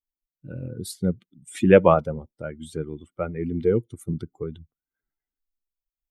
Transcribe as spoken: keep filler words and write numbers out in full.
Ee, üstüne file badem hatta güzel olur. Ben elimde yoktu, fındık koydum.